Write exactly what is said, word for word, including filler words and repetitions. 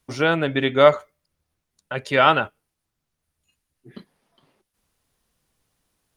уже на берегах океана.